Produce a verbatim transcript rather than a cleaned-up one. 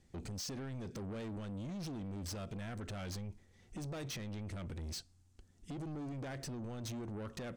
considering that the way one usually moves up in advertising is by changing companies, even moving back to the ones you had worked at